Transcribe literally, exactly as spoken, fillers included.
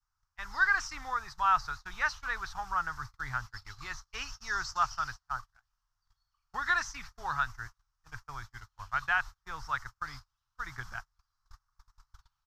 And we're going to see more of these milestones. So yesterday was home run number three hundred here. He has eight years left on his contract. We're going to see four hundred in a Phillies uniform. That feels like a pretty, pretty good bet.